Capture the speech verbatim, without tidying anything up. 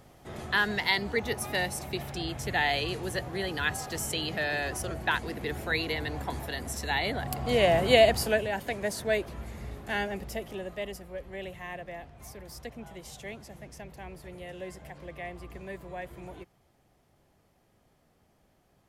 Um, and Bridget's first fifty today, was it really nice to see her sort of back with a bit of freedom and confidence today? Like, yeah, yeah, absolutely. I think this week, um, in particular, the batters have worked really hard about sort of sticking to their strengths. I think sometimes when you lose a couple of games, you can move away from what you